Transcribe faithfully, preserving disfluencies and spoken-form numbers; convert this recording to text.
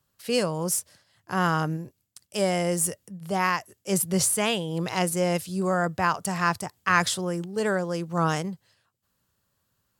feels um, is that is the same as if you are about to have to actually literally run